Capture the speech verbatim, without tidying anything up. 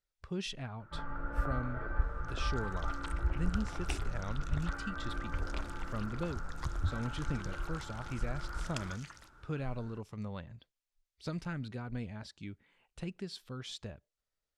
push out from the shoreline. Then he sits down and he teaches people from the boat. So I want you to think about it. First off, he's asked Simon, put out a little from the land. Sometimes God may ask you, take this first step.